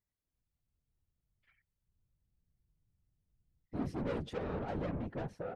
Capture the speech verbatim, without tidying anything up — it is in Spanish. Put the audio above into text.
Sí, de hecho, allá en mi casa